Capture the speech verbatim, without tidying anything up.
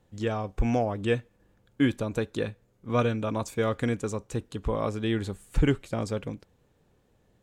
ligga på mage utan täcke varenda natt, för jag kunde inte ens ha täcke på. Alltså det gjorde så fruktansvärt ont.